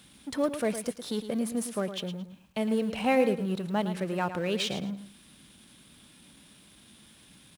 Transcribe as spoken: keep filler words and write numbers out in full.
told first of Keith and his misfortune, and the imperative need of money for the operation.